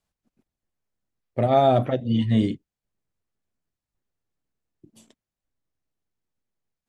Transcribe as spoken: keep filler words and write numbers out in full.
Pra, pra Disney.